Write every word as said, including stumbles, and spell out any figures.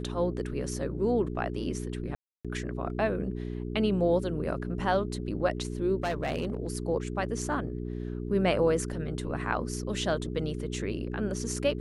told that we are so ruled by these that we have no action of our own, any more than we are compelled to be wet through by rain or scorched by the sun. We may always come into a house or shelter beneath a tree, and thus escape